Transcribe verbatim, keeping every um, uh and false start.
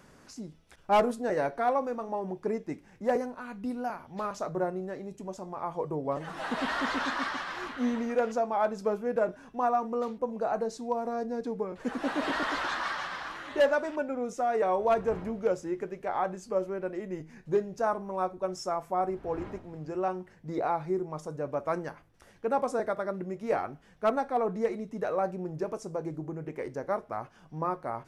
sih. Harusnya ya, kalau memang mau mengkritik, ya yang adil lah. Masa beraninya ini cuma sama Ahok doang? Giliran sama Anies Baswedan, malah melempem gak ada suaranya coba. Ya tapi menurut saya wajar juga sih ketika Anies Baswedan ini gencar melakukan safari politik menjelang di akhir masa jabatannya. Kenapa saya katakan demikian? Karena kalau dia ini tidak lagi menjabat sebagai Gubernur D K I Jakarta, maka